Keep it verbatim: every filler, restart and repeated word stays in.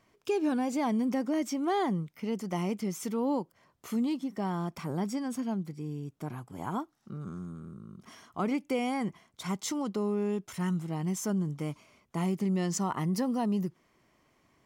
크게 변하지 않는다고 하지만 그래도 나이 들수록 분위기가 달라지는 사람들이 있더라고요. 음, 어릴 땐 좌충우돌 불안불안했었는데 나이 들면서 안정감이 느,